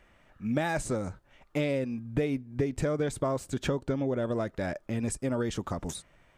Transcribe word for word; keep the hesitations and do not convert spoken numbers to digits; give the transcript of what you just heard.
Massa, and they they tell their spouse to choke them or whatever like that, and it's interracial couples.